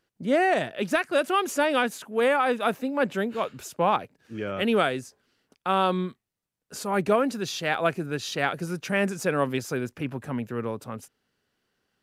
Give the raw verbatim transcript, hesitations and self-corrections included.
Yeah, exactly. That's what I'm saying. I swear, I, I think my drink got spiked. Yeah. Anyways, um, so I go into the shower, like the shower, because the transit center, obviously, there's people coming through it all the time.